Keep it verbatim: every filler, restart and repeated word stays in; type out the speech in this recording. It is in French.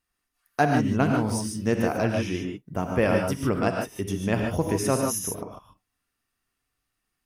Amine Linganzi naît à Alger d'un père diplomate et d'une mère professeure d'histoire.